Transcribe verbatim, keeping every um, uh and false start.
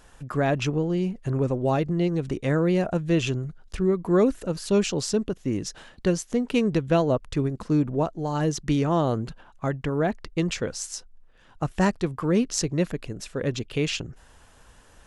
Gradually, and with a widening of the area of vision through a growth of social sympathies, does thinking develop to include what lies beyond our direct interests, a fact of great significance for education.